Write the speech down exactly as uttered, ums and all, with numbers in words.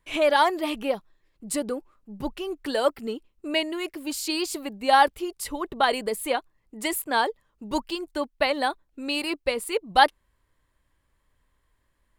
ਹੈਰਾਨ ਰਹਿ ਗਿਆ ਜਦੋਂ ਬੁਕਿੰਗ ਕਲਰਕ ਨੇ ਮੈਨੂੰ ਇੱਕ ਵਿਸ਼ੇਸ਼ ਵਿਦਿਆਰਥੀ ਛੋਟ ਬਾਰੇ ਦੱਸਿਆ ਜਿਸ ਨਾਲ ਬੁਕਿੰਗ ਤੋਂ ਪਹਿਲਾਂ ਮੇਰੇ ਪੈਸੇ ਬਚ